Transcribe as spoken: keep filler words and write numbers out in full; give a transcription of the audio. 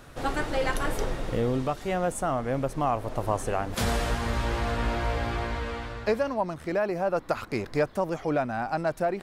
فقط ليلى قاسم؟ ايه والبقية بسامة بهم بس ما أعرف التفاصيل عنه. إذن ومن خلال هذا التحقيق يتضح لنا أن تاريخ